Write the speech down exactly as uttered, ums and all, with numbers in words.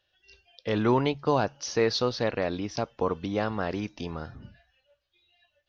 El único acceso se realiza por vía marítima.